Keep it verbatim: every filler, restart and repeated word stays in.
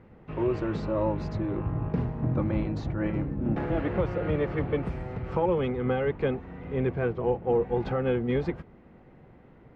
expose ourselves to the mainstream. Yeah, because I mean, if you've been following American independent or, or alternative music